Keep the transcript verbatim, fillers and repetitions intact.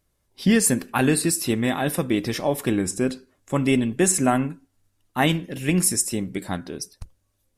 Hier sind alle Systeme alphabetisch aufgelistet, von denen bislang ein Ringsystem bekannt ist.